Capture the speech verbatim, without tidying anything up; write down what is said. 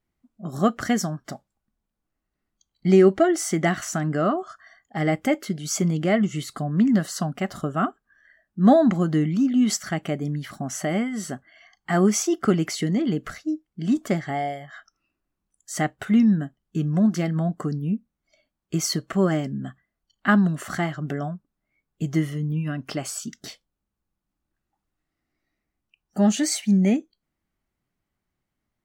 Représentants. Léopold Sédar Senghor, à la tête du Sénégal jusqu'en mille neuf cent quatre-vingts, membre de l'illustre Académie française, a aussi collectionné les prix littéraires. Sa plume est mondialement connue et ce poème « À mon frère blanc » est devenu un classique. Quand je suis né,